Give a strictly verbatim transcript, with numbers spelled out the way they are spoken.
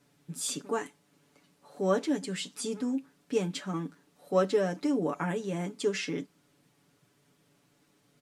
奇怪，活着就是基督，变成活着对我而言就是